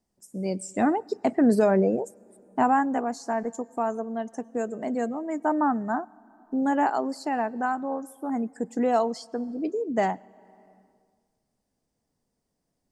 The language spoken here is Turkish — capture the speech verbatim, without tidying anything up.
diye düşünüyorum. Ki hepimiz öyleyiz. Ya ben de başlarda çok fazla bunları takıyordum, ediyordum ve zamanla bunlara alışarak, daha doğrusu hani kötülüğe alıştığım gibi değil de